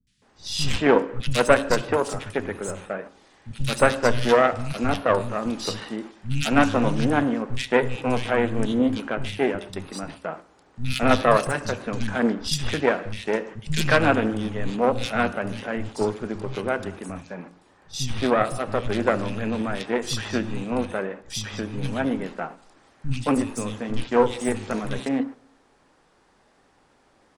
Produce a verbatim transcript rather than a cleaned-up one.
主よ、私たちを助けてください。私たちはあなたを賛とし、あなたの皆によってこの大軍に向かってやってきました。あなたは私たちの神、主であって、いかなる人間もあなたに対抗することができません。主はアサとユダの目の前で復讐陣を撃たれ、復讐陣は逃げた。本日の選挙をイエス様だけに